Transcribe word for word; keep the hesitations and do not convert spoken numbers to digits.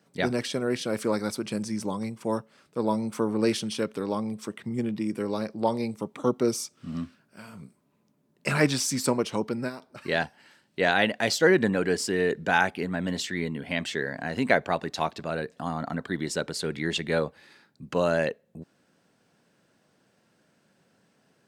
Yeah. The next generation, I feel like that's what Gen Z is longing for. They're longing for relationship. They're longing for community. They're li- longing for purpose. Mm-hmm. Um, and I just see so much hope in that. Yeah. Yeah. I, I started to notice it back in my ministry in New Hampshire. I think I probably talked about it on, on a previous episode years ago, but